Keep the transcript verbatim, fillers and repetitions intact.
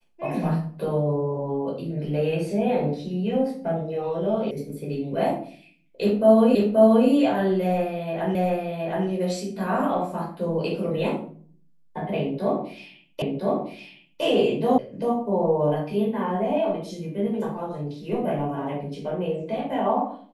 Ho Mm, fatto inglese anch'io, spagnolo e queste lingue. E poi, e poi alle- alle- all'università ho fatto economia a Trento. Trento. E do- dopo la triennale ho deciso di prendermi una pausa anch'io per lavorare principalmente, però